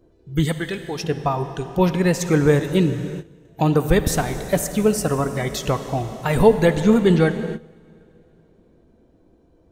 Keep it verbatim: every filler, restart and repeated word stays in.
We have detailed post about PostgreSQL where in on the website S Q L Server Guides dot com. I hope that you have enjoyed